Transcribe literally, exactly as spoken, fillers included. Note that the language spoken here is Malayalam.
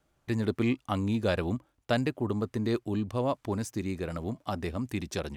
തിരഞ്ഞെടുപ്പിൽ അംഗീകാരവും തന്റെ കുടുംബത്തിന്റെ ഉത്ഭവ പുനഃസ്ഥിരീകരണവും അദ്ദേഹം തിരിച്ചറിഞ്ഞു.